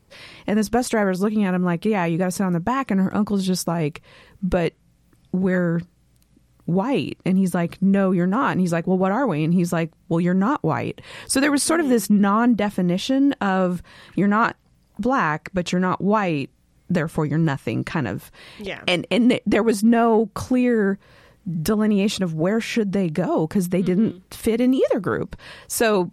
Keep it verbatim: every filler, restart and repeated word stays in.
And this bus driver is looking at him like, yeah, you got to sit on the back. And her uncle's just like, but we're white. And he's like, no, you're not. And he's like, well, what are we? And he's like, well, you're not white. So there was sort of this non-definition of you're not black, but you're not white, therefore you're nothing kind of. Yeah. And, and there was no clear delineation of where should they go because they mm-hmm. didn't fit in either group. So